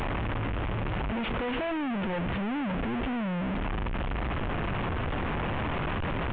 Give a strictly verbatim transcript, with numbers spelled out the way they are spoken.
Расскажи анекдот, длинный, длинный.